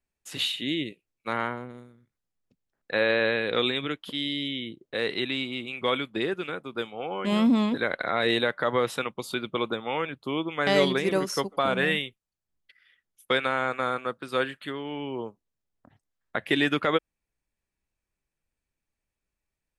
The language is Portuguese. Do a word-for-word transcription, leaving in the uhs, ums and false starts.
Assisti na. É, eu lembro que é, ele engole o dedo, né, do demônio. Uhum. Ele, aí ele acaba sendo possuído pelo demônio e tudo, mas É, eu ele vira o lembro que eu suco, né? parei. Foi na, na- no episódio que o. Aquele do cabelo